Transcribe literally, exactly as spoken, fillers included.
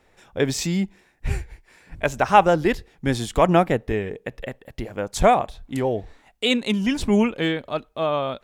Og jeg vil sige, altså der har været lidt, men jeg synes godt nok, at, at, at, at det har været tørt i år. En, en lille smule, øh, og, og